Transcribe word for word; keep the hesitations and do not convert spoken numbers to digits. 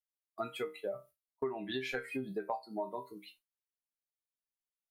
Antioquia, Colombie, chef-lieu du département d'Antioquia.